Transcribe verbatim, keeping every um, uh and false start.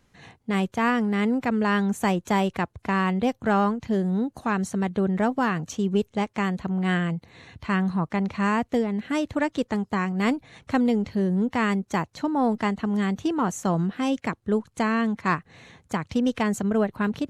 นายจ้างนั้นกำลังใส่ใจกับการเรียกร้องถึงความสมดุลระหว่างชีวิตและการทำงานทางหอการค้าเตือนให้ธุรกิจต่างๆนั้นคำนึงถึงการจัดชั่วโมงการทำงานที่เหมาะสมให้กับลูกจ้างค่ะจากที่มีการสำรวจความคิด